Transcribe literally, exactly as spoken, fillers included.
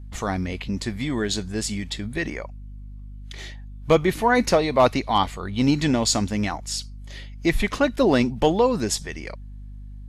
offer I'm making to viewers of this YouTube video. But before I tell you about the offer, you need to know something else. If you click the link below this video,